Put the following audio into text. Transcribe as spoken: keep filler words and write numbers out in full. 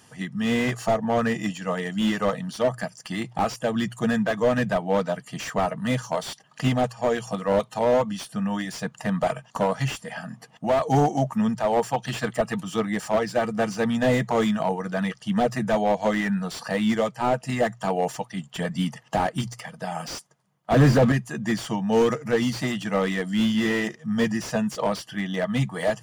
می فرمان اجرایوی را امضا کرد که از تولید کنندگان دوا در کشور می خواست قیمت‌های خود را تا بیست و نهم سپتامبر کاهش دهند و او اکنون توافق شرکت بزرگ فایزر در زمینه پایین آوردن قیمت دواهای نسخه‌ای را تحت یک توافق جدید تایید کرده است. الیزابت دی سومور رئیس اجرایوی مدیسنز استرالیا می گوید